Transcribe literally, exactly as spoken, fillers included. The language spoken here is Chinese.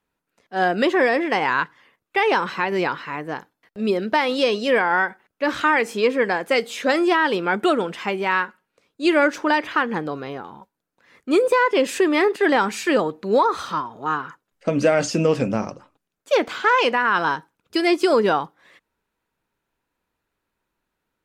呃，没事人似的呀，这养孩子养孩子，敏半夜一人跟哈士奇似的，在全家里面各种拆家，一人出来颤颤都没有。您家这睡眠质量是有多好啊？他们家心都挺大的。这也太大了，就那舅舅